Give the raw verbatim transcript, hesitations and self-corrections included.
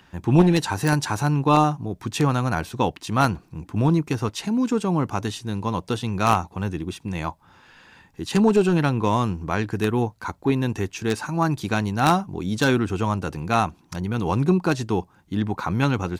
부모님의 자세한 자산과 뭐 부채 현황은 알 수가 없지만 부모님께서 채무 조정을 받으시는 건 어떠신가 권해드리고 싶네요. 채무 조정이란 건 말 그대로 갖고 있는 대출의 상환 기간이나 뭐 이자율을 조정한다든가 아니면 원금까지도 일부 감면을 받을